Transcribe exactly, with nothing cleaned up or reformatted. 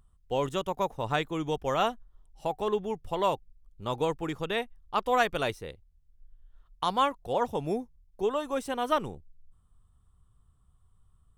পৰ্যটকক সহায় কৰিব পৰা সকলোবোৰ ফলক নগৰ পৰিষদে আঁতৰাই পেলাইছে। আমাৰ কৰসমূহ ক'লৈ গৈছে নাজানো।